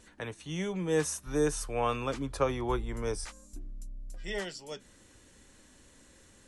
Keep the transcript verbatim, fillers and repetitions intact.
And if you missed this one, let me tell you what you missed. Here's what